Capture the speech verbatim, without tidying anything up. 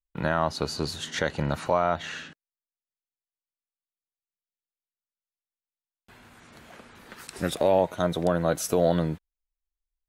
Now, so this is checking the flash. There's all kinds of warning lights still on in